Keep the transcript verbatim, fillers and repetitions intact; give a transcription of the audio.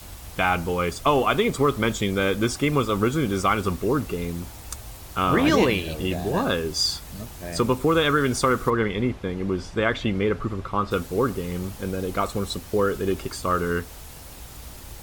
bad boys. Oh, I think it's worth mentioning that this game was originally designed as a board game. Um, really? It that. was. Okay. So before they ever even started programming anything, it was they actually made a proof of concept board game, and then it got so much support. They did Kickstarter.